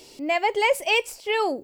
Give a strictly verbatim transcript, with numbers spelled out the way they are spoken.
Nevertheless, it's true.